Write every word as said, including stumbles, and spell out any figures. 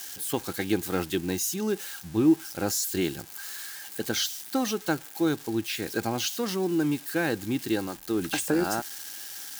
Сов, как агент враждебной силы, был расстрелян. Это что же такое получается? Это на что же он намекает, Дмитрий Анатольевич? Остается... А?